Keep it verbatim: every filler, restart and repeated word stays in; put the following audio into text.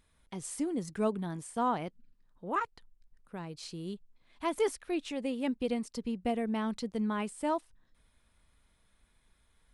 As soon as Grognon saw it, "What!" cried she, "has this creature the impudence to be better mounted than myself?